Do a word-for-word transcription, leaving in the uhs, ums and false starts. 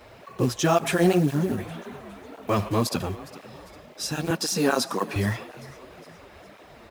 Both job training and hiring. Well, most of them. Sad not to see Oscorp here.